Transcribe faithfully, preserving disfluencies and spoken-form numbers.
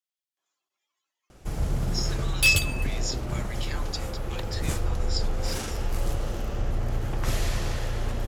Similar stories were recounted by two other sources.